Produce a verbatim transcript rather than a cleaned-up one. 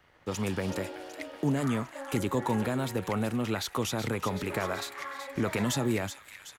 dos mil veinte. Un año que llegó con ganas de ponernos las cosas recomplicadas. Lo que no sabías